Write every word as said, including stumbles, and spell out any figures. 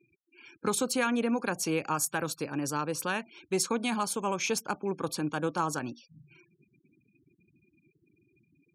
Pro sociální demokracii a Starosty a nezávislé by shodně hlasovalo šest celá pět procenta dotázaných.